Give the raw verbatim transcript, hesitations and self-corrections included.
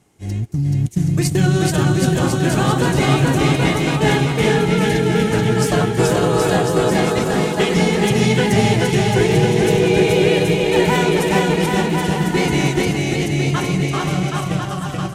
We stood on the